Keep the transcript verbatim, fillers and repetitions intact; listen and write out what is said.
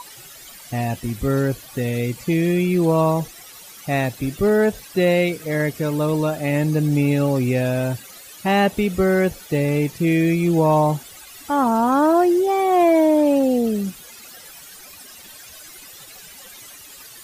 Happy birthday to you all. Happy birthday, Erica, Lola, and Amelia. Happy birthday to you all. Aw, yay!